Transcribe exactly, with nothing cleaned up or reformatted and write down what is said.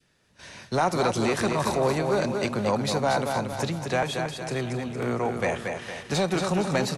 Laten we dat liggen, dan gooien we een economische waarde van drieduizend triljoen euro weg. Er zijn natuurlijk genoeg mensen